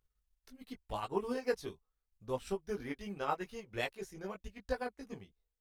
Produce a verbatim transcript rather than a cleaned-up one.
তুমি কি পাগল হয়ে গেছো? দর্শকদের রেটিং না দেখেই ব্ল্যাকে সিনেমার টিকিটটা কাটলে তুমি?